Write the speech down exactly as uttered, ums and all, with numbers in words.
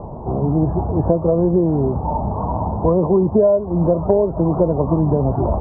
Es a través de Poder Judicial, Interpol, se busca la captura internacional.